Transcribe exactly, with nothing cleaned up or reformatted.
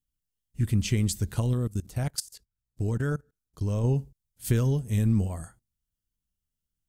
You can change the color of the text, border, glow, fill, and more.